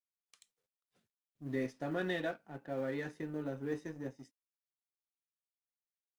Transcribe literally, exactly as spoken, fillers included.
De esta manera, acabaría haciendo las veces de asistente.